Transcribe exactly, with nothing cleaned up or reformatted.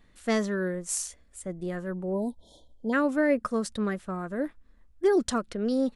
"Feathers," said the other boy, now very close to my father. "They'll talk to me.